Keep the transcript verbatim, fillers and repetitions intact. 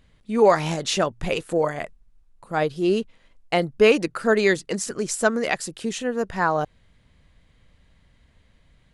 "Your head shall pay for it," cried he, and bade the courtiers instantly summon the executioner to the palace.